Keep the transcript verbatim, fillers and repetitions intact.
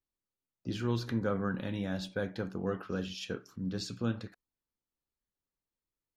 These rules can govern any aspect of the work relationship, from discipline to